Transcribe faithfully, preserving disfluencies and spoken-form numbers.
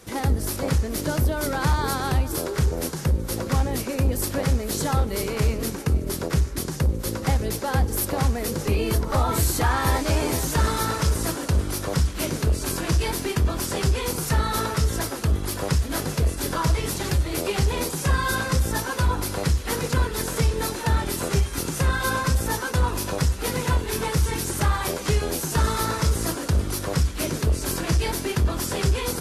Hand to sleep and close your eyes. I wanna hear you screaming, shouting. Everybody's coming, people shining. Songs of the hit voices ringing, people singing songs of the another festival's just beginning. Songs of the every tune you sing, nobody sleep. Songs of the give me happiness, excite you. Songs of the hit voices ringing, people singing.